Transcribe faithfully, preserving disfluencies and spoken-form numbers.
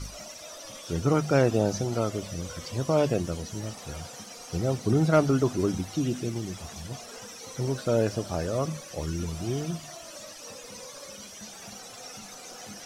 왜 그럴까에 대한 생각을 저는 같이 해봐야 된다고 생각해요. 그냥 보는 사람들도 그걸 느끼기 때문이거든요. 한국 사회에서 과연 언론이